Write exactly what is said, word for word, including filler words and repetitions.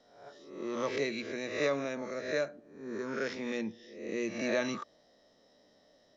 lo que diferencia a una democracia de un régimen eh, tiránico.